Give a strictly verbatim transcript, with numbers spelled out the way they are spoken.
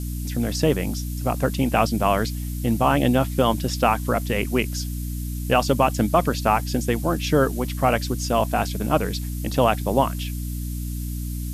It's from their savings. It's about thirteen thousand dollars in buying enough film to stock for up to eight weeks. They also bought some buffer stock since they weren't sure which products would sell faster than others until after the launch.